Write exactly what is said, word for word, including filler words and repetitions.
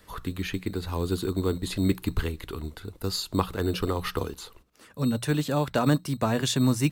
auch die Geschicke des Hauses irgendwo ein bisschen mitgeprägt und das macht einen schon auch stolz. Und natürlich auch damit die bayerische Musik